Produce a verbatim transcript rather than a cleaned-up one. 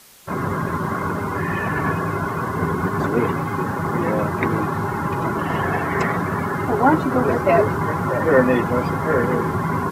Why don't you go get that? Here it is. Here it is.